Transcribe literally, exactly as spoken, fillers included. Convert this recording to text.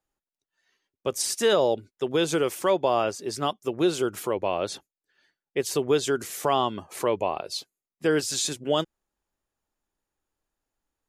But still, the Wizard of Frobos is not the Wizard Frobos. It's the wizard from Frobos. There is just one